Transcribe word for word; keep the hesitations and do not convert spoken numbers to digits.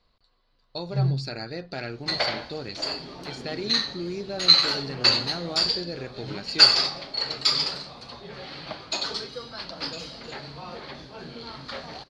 Obra mozárabe para algunos autores, estaría incluida dentro del denominado arte de repoblación.